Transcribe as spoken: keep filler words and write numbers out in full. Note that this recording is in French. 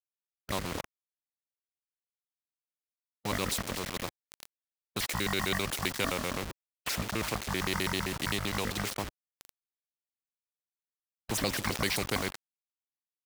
Son père est